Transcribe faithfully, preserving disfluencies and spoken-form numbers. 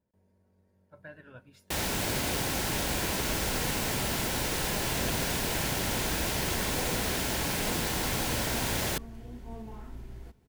Va perdre la vista.